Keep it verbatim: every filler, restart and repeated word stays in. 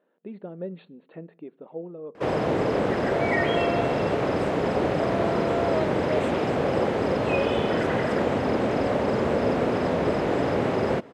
These dimensions tend to give the whole lower part.